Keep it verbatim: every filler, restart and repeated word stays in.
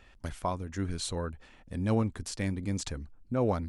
My father drew his sword, and no one could stand against him, no one,